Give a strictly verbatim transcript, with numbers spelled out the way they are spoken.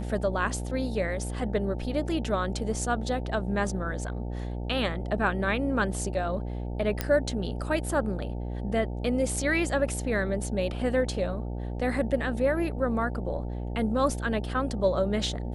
for the last three years had been repeatedly drawn to the subject of mesmerism, and about nine months ago, it occurred to me quite suddenly that in this series of experiments made hitherto, there had been a very remarkable and most unaccountable omission.